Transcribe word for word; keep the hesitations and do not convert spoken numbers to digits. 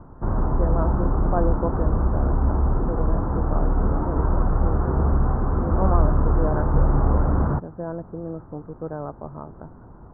Siellä on siis paljon kokemusta tällaista hirveästi niin omalle kuin vierasjärjestelmälle. Ja se ainakin minusta tuntuu todella pahalta.